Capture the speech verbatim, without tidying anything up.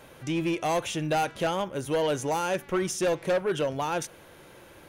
D V auction dot com, as well as live pre-sale coverage on live